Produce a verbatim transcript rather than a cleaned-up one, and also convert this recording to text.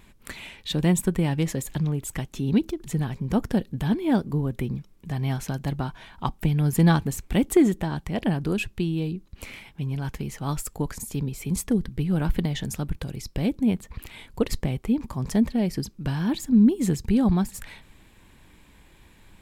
Šodien studijā viesojas analītiskā ķīmiķe, zinātņu doktora Daniela Godiņa. Daniela savā darbā apvieno zinātnes precizitāti ar radošu pieeju. Viņa ir Latvijas Valsts Koksnes ķīmijas institūta biorafinēšanas laboratorijas pētniece, kuras pētījumi koncentrējas uz bērza mizas biomasas